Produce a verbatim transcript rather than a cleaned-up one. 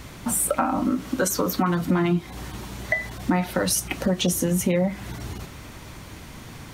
Um, this was one of my my first purchases here.